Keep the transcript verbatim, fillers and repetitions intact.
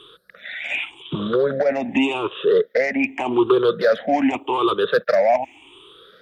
Muy buenos días, eh, Erika, muy buenos días, Julio, a toda la mesa de trabajo.